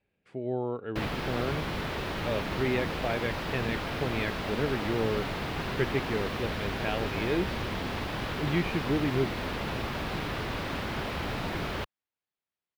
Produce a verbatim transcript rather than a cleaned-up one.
for a return of three X, five X, ten X, twenty X, whatever your particular flip mentality is, you should really move